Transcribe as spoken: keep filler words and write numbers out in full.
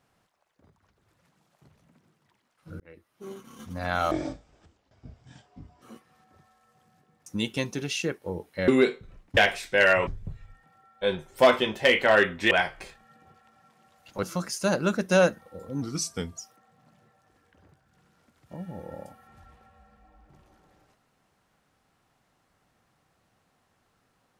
Alright. Now. Sneak into the ship. Oh, air. Do it, Jack Sparrow. And fucking take our jet back. What the fuck is that? Look at that in the distance. Oh.